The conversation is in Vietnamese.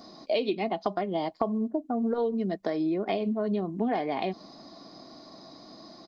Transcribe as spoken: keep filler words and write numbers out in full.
Ý gì nói là không phải là không thích không luôn, nhưng mà tùy vô em thôi, nhưng mà muốn là là em